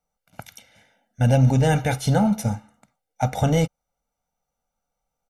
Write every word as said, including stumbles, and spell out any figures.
Madame Gaudin impertinente ? Apprenez